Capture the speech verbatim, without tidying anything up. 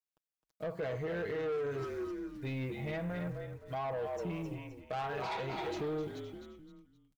Okay, here is the Hammond Model T five eighty-two.